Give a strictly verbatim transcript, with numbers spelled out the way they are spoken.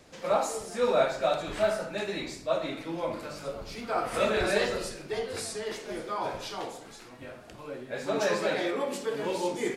Prasts cilvēks, kāds jūs esat, nedrīkst vadīt domu. Tas šitāds detis sēž pie galda šausmas. Es vēlēs, ka